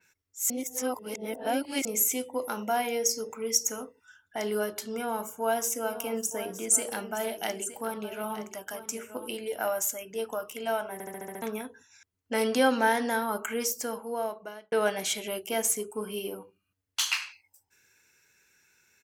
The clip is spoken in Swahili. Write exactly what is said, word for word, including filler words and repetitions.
Siso kwenye Biblia ni siku ambayo Yesu Kristo aliwatumia wafuasi wake msaidizi ambaye alikuwa ni Roho Mtakatifu ili awasaidie kwa kila wanafanya, na ndio maana Wakristo huwa bado wanasherehekea siku hiyo.